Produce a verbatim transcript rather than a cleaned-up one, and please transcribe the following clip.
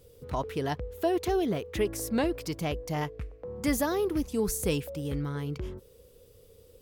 popular photoelectric smoke detector, designed with your safety in mind.